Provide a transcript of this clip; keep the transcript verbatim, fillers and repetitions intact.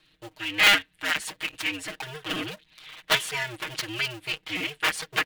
Ukraine và sự cạnh tranh giữa các nước lớn. a sê an vẫn chứng minh vị thế và sức mạnh